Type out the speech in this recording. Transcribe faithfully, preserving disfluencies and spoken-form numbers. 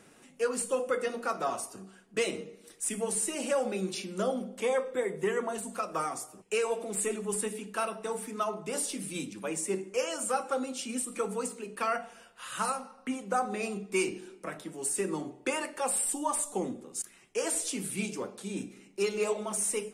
Eu estou perdendo o cadastro. Bem, se você realmente não quer perder mais o cadastro, eu aconselho você ficar até o final deste vídeo. Vai ser exatamente isso que eu vou explicar rapidamente, para que você não perca suas contas. Este vídeo aqui, ele é uma sequência